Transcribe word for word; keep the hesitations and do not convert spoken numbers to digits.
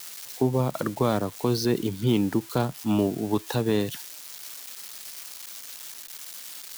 kuba rwarakoze impinduka mu butabera